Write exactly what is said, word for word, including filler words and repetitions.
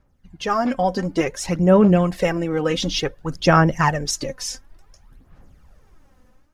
John Alden Dix had no known family relationship with John Adams Dix.